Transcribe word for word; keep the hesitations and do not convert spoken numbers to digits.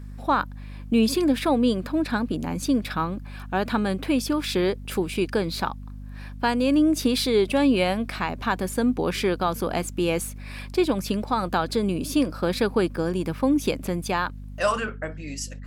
化，女性的寿命通常比男性长，而她们退休时储蓄更少。反年龄歧视专员凯·帕特森博士告诉 S B S， 这种情况导致女性和社会隔离的风险增加。Elder abuse